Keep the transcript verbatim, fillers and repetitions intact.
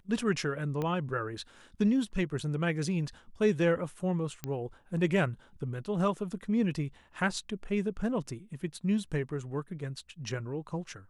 literature and the libraries, the newspapers and the magazines play there a foremost role, and again, the mental health of the community has to pay the penalty if its newspapers work against general culture.